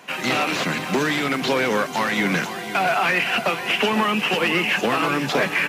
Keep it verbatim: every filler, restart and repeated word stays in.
Yeah, I'm sorry. Were you an employee or are you now? Uh, I, a former employee. Former um, employee.